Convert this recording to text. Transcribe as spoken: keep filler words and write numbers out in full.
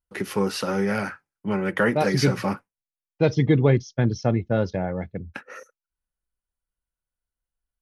looking for. So yeah, I'm having a great That's day a so good far. that's a good way to spend a sunny Thursday, I reckon.